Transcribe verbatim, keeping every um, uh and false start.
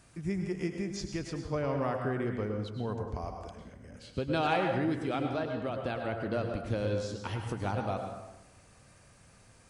It did, it did get some play on rock radio, but it was more of a pop thing, I guess. But no, I agree with you. I'm glad you brought that record up because I forgot about